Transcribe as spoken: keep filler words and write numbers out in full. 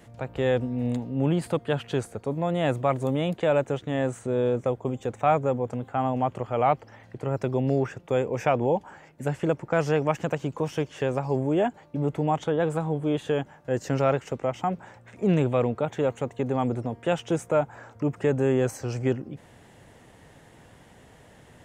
takie mulisto-piaszczyste. To no, nie jest bardzo miękkie, ale też nie jest całkowicie twarde, bo ten kanał ma trochę lat i trochę tego mułu się tutaj osiadło. I za chwilę pokażę, jak właśnie taki koszyk się zachowuje i wytłumaczę, jak zachowuje się ciężarek, przepraszam, w innych warunkach, czyli na przykład kiedy mamy dno piaszczyste lub kiedy jest żwir.